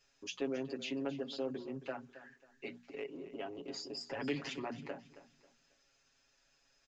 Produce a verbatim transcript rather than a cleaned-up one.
مش تقبل انت تشيل مادة بسبب ان انت ات- يعني اس- استهبلت في مادة.